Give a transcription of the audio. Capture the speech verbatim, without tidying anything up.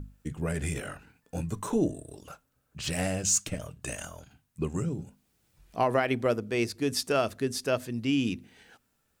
right here on the Cool Jazz Countdown. LaRue. All righty, Brother Bass. Good stuff. Good stuff indeed.